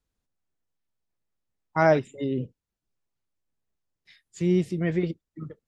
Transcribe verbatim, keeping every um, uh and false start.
Ay, sí, sí, sí me fijé.